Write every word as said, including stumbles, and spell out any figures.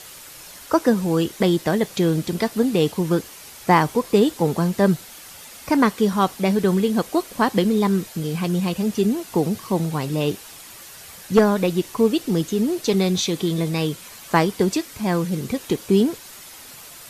có cơ hội bày tỏ lập trường trong các vấn đề khu vực và quốc tế cùng quan tâm. Khai mạc kỳ họp Đại hội đồng Liên Hợp Quốc khóa bảy mươi lăm ngày hai mươi hai tháng chín cũng không ngoại lệ. Do đại dịch covid mười chín cho nên sự kiện lần này phải tổ chức theo hình thức trực tuyến.